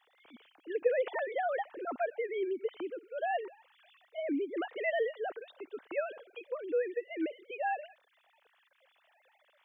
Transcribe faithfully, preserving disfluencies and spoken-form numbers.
La que vais a ver ahora forma parte de mi tesis doctoral. Eh, me llama general la prostitución y cuando empecé a investigar